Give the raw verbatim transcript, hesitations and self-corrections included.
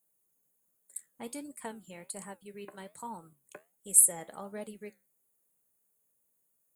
"I didn't come here to have you read my palm," he said, already re-